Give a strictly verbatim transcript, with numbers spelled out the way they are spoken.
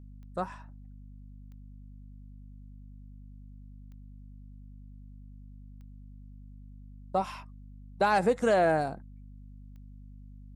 صح؟ صح. ده على فكرة